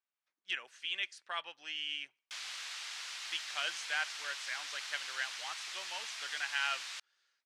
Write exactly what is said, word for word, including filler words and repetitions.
you know, Phoenix probably, because that's where it sounds like Kevin Durant wants to go most, they're going to have